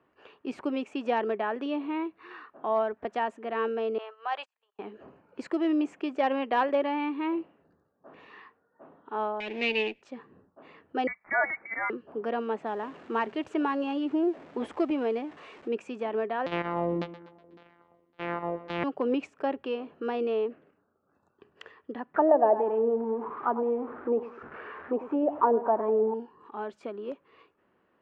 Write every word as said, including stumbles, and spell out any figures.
इसको mixie jar में डाल दिए हैं और पचास ग्राम मैंने मरीच ली है, इसको भी मिक्सी जार में डाल दे रहे हैं। और मैंने मैंने गरम मसाला मार्केट से मांगे आई हूँ, उसको भी मैंने मिक्सी जार में डाल को मिक्स करके मैंने ढक्कन लगा दे रही हूँ। अब मैं मिक्स मिक्सी ऑन कर रही हूँ और चलिए